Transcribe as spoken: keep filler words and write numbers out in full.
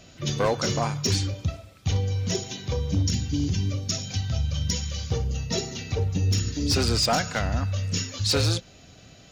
Broken Box. This is a sidecar. This is